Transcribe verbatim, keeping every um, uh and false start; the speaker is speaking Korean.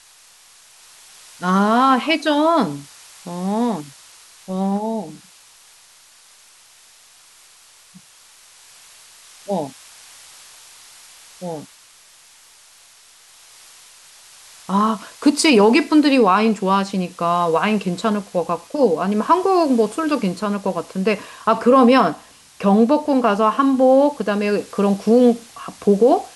아, 해전. 어, 어, 어, 어. 아, 그치. 여기 분들이 와인 좋아하시니까 와인 괜찮을 것 같고, 아니면 한국 뭐 술도 괜찮을 것 같은데, 아, 그러면 경복궁 가서 한복, 그다음에 그런 궁 보고,